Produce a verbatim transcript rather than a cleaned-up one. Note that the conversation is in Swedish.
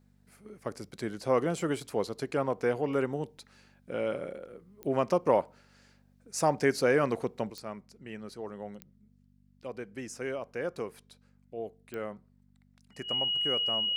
faktiskt betydligt högre än tjugohundratjugotvå. Så jag tycker ändå att det håller emot eh, oväntat bra. Samtidigt så är ju ändå sjutton procent minus i orderingång. Ja, det visar ju att det är tufft. Och eh, tittar man på Q ett